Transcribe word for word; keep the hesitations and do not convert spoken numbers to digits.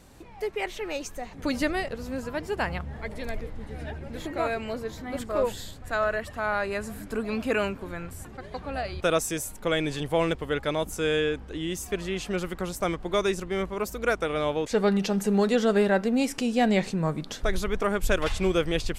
To pierwsze miejsce. Pójdziemy rozwiązywać zadania. A gdzie najpierw pójdziecie? Do szkoły muzycznej, do bo już cała reszta jest w drugim kierunku, więc tak po kolei. Teraz jest kolejny dzień wolny po Wielkanocy i stwierdziliśmy, że wykorzystamy pogodę i zrobimy po prostu grę terenową. Przewodniczący Młodzieżowej Rady Miejskiej Jan Jachimowicz. Tak, żeby trochę przerwać nudę w mieście.